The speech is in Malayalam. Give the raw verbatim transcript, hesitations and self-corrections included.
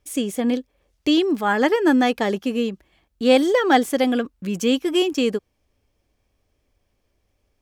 സീസണിൽ ടീം വളരെ നന്നായി കളിക്കുകയും എല്ലാ മത്സരങ്ങളും വിജയിക്കുകയും ചെയ്തു.